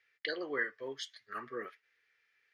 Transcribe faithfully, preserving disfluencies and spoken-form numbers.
Delaware boasts a number of